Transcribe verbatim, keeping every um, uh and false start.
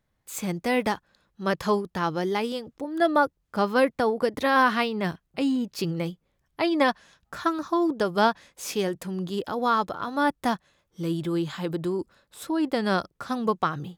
ꯁꯦꯟꯇꯔꯗ ꯃꯊꯧ ꯇꯥꯕ ꯂꯥꯏꯌꯦꯡ ꯄꯨꯝꯅꯃꯛ ꯀꯚꯔ ꯇꯧꯒꯗ꯭ꯔꯥ ꯍꯥꯏꯅ ꯑꯩ ꯆꯤꯡꯅꯩ꯫ ꯑꯩꯅ ꯈꯪꯍꯧꯗꯕ ꯁꯦꯜ ꯊꯨꯝꯒꯤ ꯑꯋꯥꯕ ꯑꯃꯇ ꯂꯩꯔꯣꯏ ꯍꯥꯏꯕꯗꯨ ꯁꯣꯏꯗꯅ ꯈꯪꯕ ꯄꯥꯝꯃꯤ꯫